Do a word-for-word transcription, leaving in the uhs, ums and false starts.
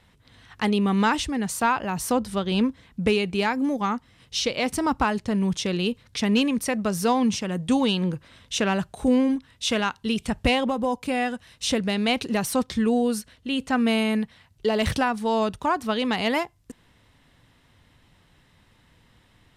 אני ממש מנסה לעשות דברים בידיעה גמורה, שעצם הפעלתנות שלי, כשאני נמצאת בזון של הדוינג, של הלקום, של להתאפר בבוקר, של באמת לעשות לוז, להתאמן, ללכת לעבוד, כל הדברים האלה,